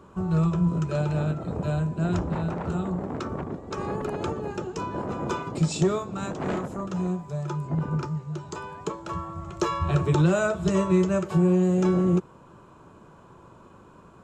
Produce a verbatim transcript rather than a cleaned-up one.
No, no, no, no, no, no, no. Cause you're my girl from heaven, and we loving in a prayer.